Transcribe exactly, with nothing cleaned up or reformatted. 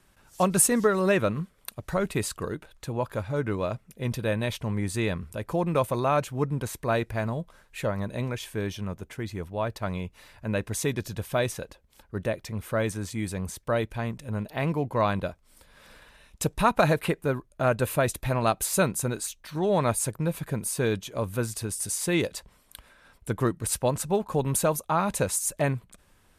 On December eleventh, a protest group, Te Waka Haurua, entered our National Museum. They cordoned off a large wooden display panel showing an English version of the Treaty of Waitangi, and they proceeded to deface it, redacting phrases using spray paint and an angle grinder. Te Papa have kept the uh, defaced panel up since, and it's drawn a significant surge of visitors to see it. The group responsible call themselves artists, and